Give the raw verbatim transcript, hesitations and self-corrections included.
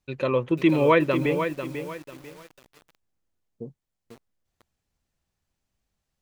El Call of Duty Mobile también.